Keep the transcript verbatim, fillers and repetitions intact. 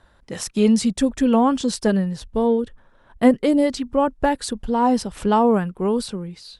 The skins he took to Launceston in his boat, and in it he brought back supplies of flour and groceries.